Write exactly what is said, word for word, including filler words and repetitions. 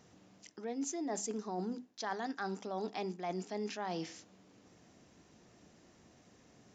Renci Nursing Home, Jalan Angklong and Blandford Drive.